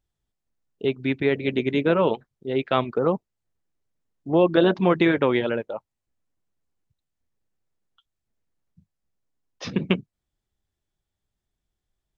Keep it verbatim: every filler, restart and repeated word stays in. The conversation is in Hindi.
एक बीपीएड की डिग्री करो, यही काम करो। वो गलत मोटिवेट हो गया लड़का।